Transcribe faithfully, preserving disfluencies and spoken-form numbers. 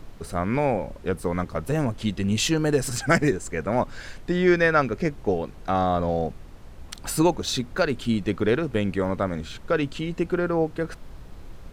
さんのやつをなんか全話聞いてに週目ですじゃないですけれどもっていうね、なんか結構あのすごくしっかり聞いてくれる、勉強のためにしっかり聞いてくれるお客